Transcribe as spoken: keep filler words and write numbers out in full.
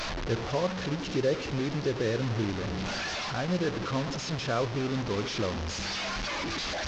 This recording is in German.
Der Park liegt direkt neben der Bärenhöhle, einer der bekanntesten Schauhöhlen Deutschlands.